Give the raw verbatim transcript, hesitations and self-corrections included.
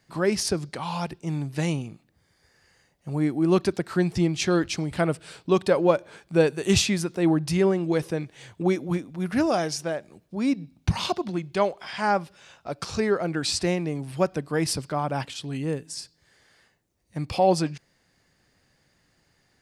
grace of God in vain. And we, we looked at the Corinthian church, and we kind of looked at what the, the issues that they were dealing with, and we, we, we realized that we probably don't have a clear understanding of what the grace of God actually is. And Paul's